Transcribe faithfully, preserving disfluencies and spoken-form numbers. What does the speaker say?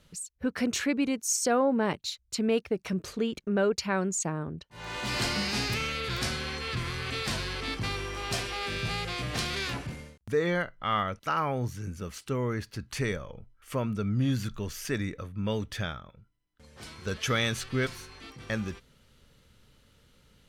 who contributed so much to make the complete Motown sound. There are thousands of stories to tell from the musical city of Motown. The transcripts and the